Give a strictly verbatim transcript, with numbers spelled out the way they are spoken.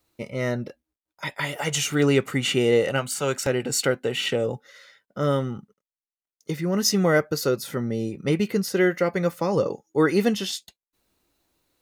and I, I, I just really appreciate it, and I'm so excited to start this show. Um, if you want to see more episodes from me, maybe consider dropping a follow, or even just